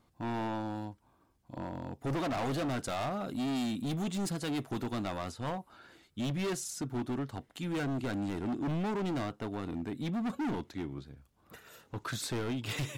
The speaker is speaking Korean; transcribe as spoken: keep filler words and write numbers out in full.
어, 어, 보도가 나오자마자 이 이부진 사장의 보도가 나와서 이비에스 보도를 덮기 위한 게 아니냐 이런 음모론이 나왔다고 하는데 이 부분은 어떻게 보세요? 어, 글쎄요. 이게